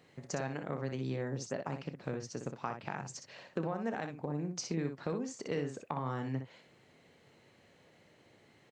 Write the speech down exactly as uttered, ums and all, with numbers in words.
done over the years that I could post as a podcast. The one that I'm going to post is on